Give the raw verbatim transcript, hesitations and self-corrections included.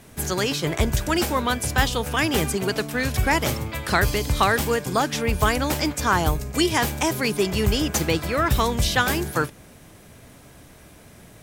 Installation and twenty-four month special financing with approved credit. Carpet, hardwood, luxury vinyl, and tile. We have everything you need to make your home shine for